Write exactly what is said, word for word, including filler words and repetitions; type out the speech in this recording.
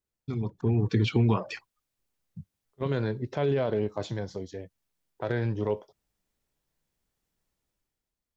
것도 되게 좋은 것 같아요. 그러면은 이탈리아를 가시면서 이제 다른 유럽